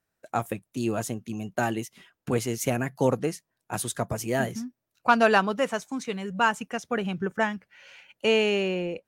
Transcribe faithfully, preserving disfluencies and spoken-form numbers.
afectivas, sentimentales, pues eh, sean acordes a sus capacidades. Uh-huh. Cuando hablamos de esas funciones básicas, por ejemplo, Frank, eh,